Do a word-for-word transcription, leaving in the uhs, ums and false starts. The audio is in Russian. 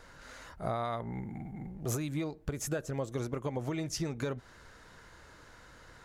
заявил председатель Мосгорисполкома Валентин Горбачев.